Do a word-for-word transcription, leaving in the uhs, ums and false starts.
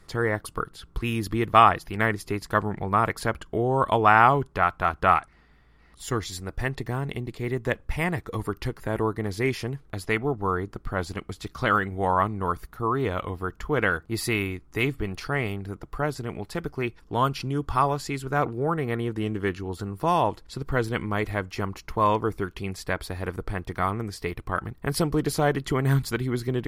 Military experts, please be advised the United States government will not accept or allow dot dot dot. Sources in the Pentagon indicated that panic overtook that organization as they were worried the president was declaring war on North Korea over Twitter. You see, they've been trained that the president will typically launch new policies without warning any of the individuals involved, so the president might have jumped twelve or thirteen steps ahead of the Pentagon and the State Department and simply decided to announce that he was going to